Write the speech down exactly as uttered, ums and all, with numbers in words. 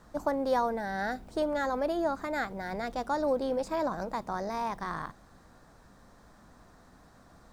มีคนเดียวนะทีมงานเราไม่ได้เยอะขนาดนั้นนะแกก็รู้ดีไม่ใช่หรอตั้งแต่ตอนแรกอ่ะ